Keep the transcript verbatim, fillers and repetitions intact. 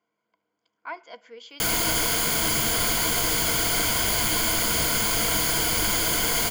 Aren't appreciative